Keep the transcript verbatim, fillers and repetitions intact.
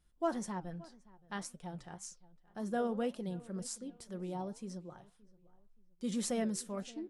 What has happened? Asked the Countess, as though awakening from a sleep to the realities of life. Did you say a misfortune?